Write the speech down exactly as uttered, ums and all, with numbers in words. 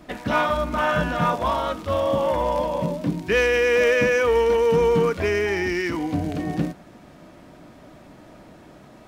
Come and I want to day, oh, day, oh.